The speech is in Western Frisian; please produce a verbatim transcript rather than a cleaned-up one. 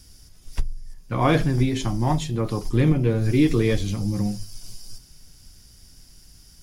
De eigener wie sa'n mantsje dat op glimmende riedleazers omrûn.